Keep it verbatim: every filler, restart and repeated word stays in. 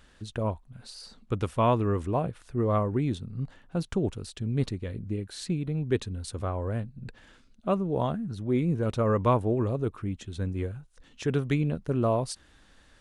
is darkness, but the Father of life, through our reason, has taught us to mitigate the exceeding bitterness of our end. Otherwise, we that are above all other creatures in the earth should have been at the last